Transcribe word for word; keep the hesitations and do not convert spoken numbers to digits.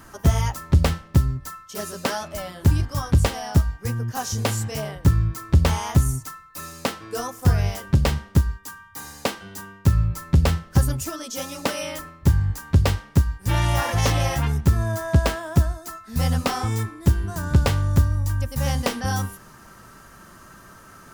That Jezebel and who you gonna tell? Repercussions spin. Ass, girlfriend. Cause I'm truly genuine. We are the champ. Minimum. Defending them.